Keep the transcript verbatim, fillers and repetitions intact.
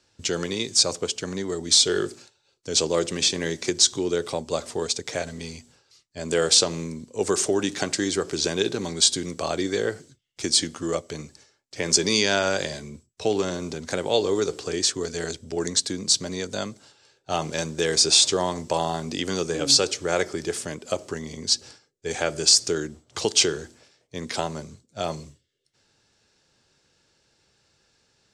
Germany, Southwest Germany, where we serve. There's a large missionary kids school there called Black Forest Academy. And there are some over forty countries represented among the student body there, kids who grew up in Tanzania and Poland and kind of all over the place who are there as boarding students, many of them. Um, and there's a strong bond, even though they have such radically different upbringings, they have this third culture in common. Um,